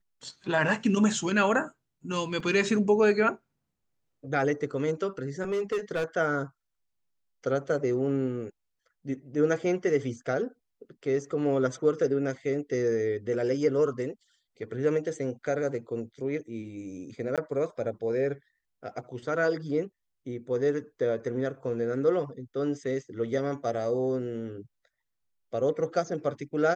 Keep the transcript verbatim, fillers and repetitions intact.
La verdad es que no me suena ahora. No, ¿me podría decir un poco de qué va? Dale, te comento, precisamente trata, trata de un, de, de un agente de fiscal, que es como la suerte de un agente de, de la ley y el orden, que precisamente se encarga de construir y generar pruebas para poder a- acusar a alguien y poder te- terminar condenándolo. Entonces lo llaman para un, para otro caso en particular